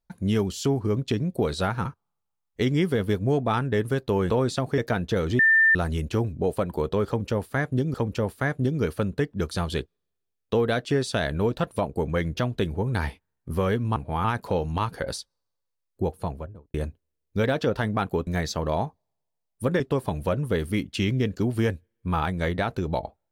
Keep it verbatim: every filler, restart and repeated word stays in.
nhiều xu hướng chính của giá hạ. Ý nghĩ về việc mua bán đến với tôi, tôi sau khi cản trở duy là nhìn chung, bộ phận của tôi không cho phép những không cho phép những người phân tích được giao dịch. Tôi đã chia sẻ nỗi thất vọng của mình trong tình huống này với Michael Marcus. Cuộc phỏng vấn đầu tiên, người đã trở thành bạn của ngày sau đó. Vấn đề tôi phỏng vấn về vị trí nghiên cứu viên mà anh ấy đã từ bỏ.